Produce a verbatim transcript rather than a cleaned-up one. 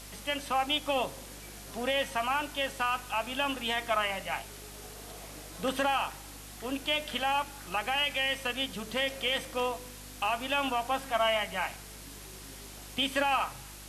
President स्वामी को पूरे सम्मान के साथ अविलंब रिहा कराया जाए। दूसरा, उनके खिलाफ लगाए गए सभी झूठे केस को अविलंब वापस कराया जाए। तीसरा,